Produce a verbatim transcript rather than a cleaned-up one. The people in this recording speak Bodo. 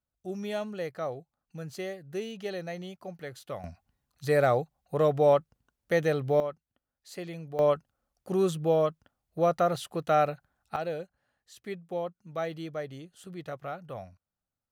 उमियाम लेकआव मोनसे दै गेलेनायनि कम्प्लेक्स दं, जेराव robot, pedal-boat, ceiling boat, cruise boat, water scooter आरो स्पीडब'ट बायदि बायदि सुबिदाफ्रा दं।